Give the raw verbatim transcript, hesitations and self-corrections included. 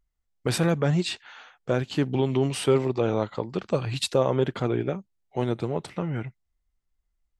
Mesela ben hiç, belki bulunduğumuz serverda alakalıdır da, hiç daha Amerikalıyla oynadığımı hatırlamıyorum.